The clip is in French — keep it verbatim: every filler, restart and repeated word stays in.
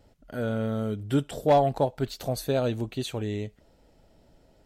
Euh, deux, trois encore petits transferts évoqués sur les